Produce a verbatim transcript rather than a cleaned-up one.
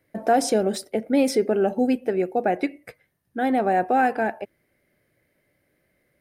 Hoolimata asjaolust, et mees võib olla huvitav ja kobe tükk, naine vajab aega, et